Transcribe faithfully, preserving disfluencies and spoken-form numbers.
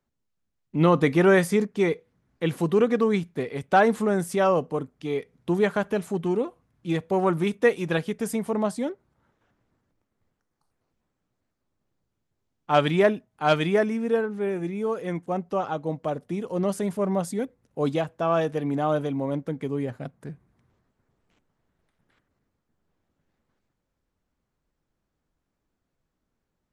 No, te quiero decir que el futuro que tuviste está influenciado porque tú viajaste al futuro y después volviste y trajiste esa información. ¿Habría, habría libre albedrío en cuanto a, a compartir o no esa información? ¿O ya estaba determinado desde el momento en que tú viajaste?